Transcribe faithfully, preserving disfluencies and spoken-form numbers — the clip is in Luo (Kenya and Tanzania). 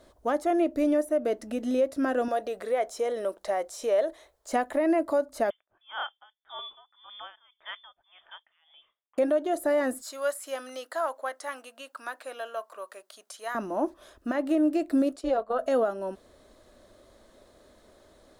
wacho ni piny osebet gi liet maromo digri achiel nukta achiel chakre ne koth chak kendo jo sayans chiwo siem ni ka ok watang' gi gik makelo lokruok e kit yamo, ma gin gik mitiyogo e wang'o